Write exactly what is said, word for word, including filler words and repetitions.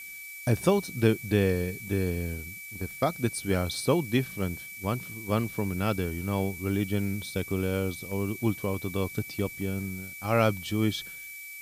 I thought the the the the fact that we are so different one f- one from another, you know, religion, seculars or ultra orthodox, Ethiopian, Arab, Jewish.